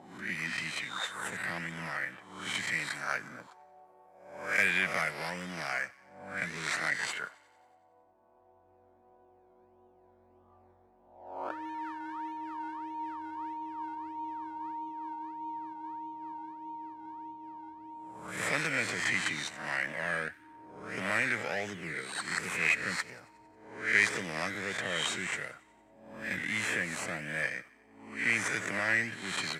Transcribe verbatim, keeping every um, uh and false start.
Vegan Teachings for Calming the Mind which Attains Enlightenment. Edited by Wallen Lai and Louis Lancaster. The fundamental teachings of mind are: the mind of all the Buddhas is the first principle, based on the Lankavatara Sutra, and I Ching San Mei, means that the mind, which is a